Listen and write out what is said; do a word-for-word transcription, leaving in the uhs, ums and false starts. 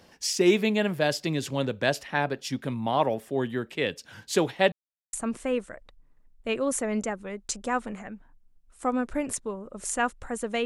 Saving and investing is one of the best habits you can model for your kids. So head some favourite. They also endeavoured to govern him from a principle of self-preservation